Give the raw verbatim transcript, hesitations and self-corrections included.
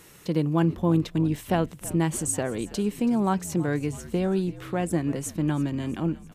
In one point when you felt it's necessary. Do you think in Luxembourg is very present this phenomenon?